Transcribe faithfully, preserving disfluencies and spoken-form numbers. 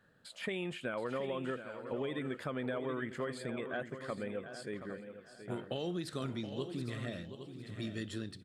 It's changed now. We're no longer awaiting the coming. Now we're rejoicing at the coming of the Savior. We're always going to be looking ahead, to be vigilant,